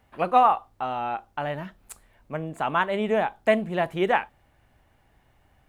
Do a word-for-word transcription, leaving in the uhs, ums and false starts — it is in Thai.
แล้วก็เอ่ออะไรนะมันสามารถไอ้นี่ด้วยอะเต้นพิลาทิสอะ